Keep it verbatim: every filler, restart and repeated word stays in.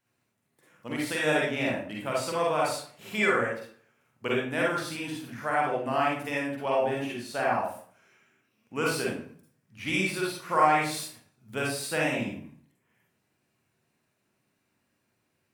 Let me say that again, because some of us hear it, but it never seems to travel nine, ten, twelve inches south. Listen, Jesus Christ the same